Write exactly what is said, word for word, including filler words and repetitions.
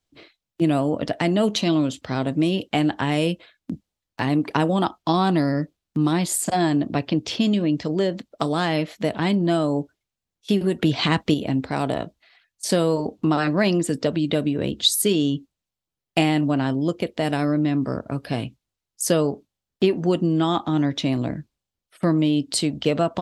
you know, I know Chandler was proud of me, and I, I'm, I want to honor my son by continuing to live a life that I know he would be happy and proud of. So my rings is W W H C. And when I look at that, I remember, okay, so it would not honor Chandler for me to give up